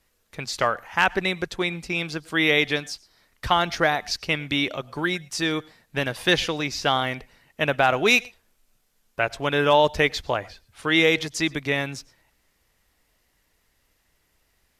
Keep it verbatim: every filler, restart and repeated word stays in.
can start happening between teams of free agents. Contracts can be agreed to, then officially signed in about a week. That's when it all takes place. Free agency begins.